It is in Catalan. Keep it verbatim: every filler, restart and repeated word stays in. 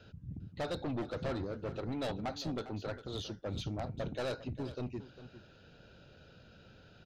Cada convocatòria determina el màxim de contractes a subvencionar per cada tipus d'entitat.